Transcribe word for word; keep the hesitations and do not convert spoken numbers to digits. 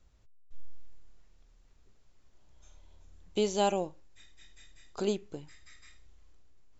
бизаро клипы